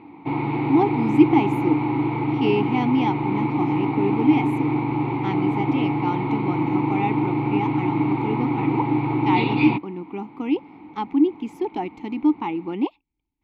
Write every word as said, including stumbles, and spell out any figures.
মই বুজি পাইছোঁ। সেয়েহে আমি আপোনাক সহায় কৰিবলৈ আছোঁ। আমি যাতে একাউণ্টটো বন্ধ কৰাৰ প্ৰক্ৰিয়া আৰম্ভ কৰিব পাৰোঁ তাৰ বাবে অনুগ্ৰহ কৰি আপুনি কিছু তথ্য দিব পাৰিবনে?